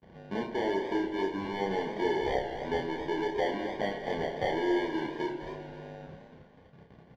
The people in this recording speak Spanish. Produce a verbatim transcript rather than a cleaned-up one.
Muchas veces se rinden en piedras, donde se localizan en las paredes del techo.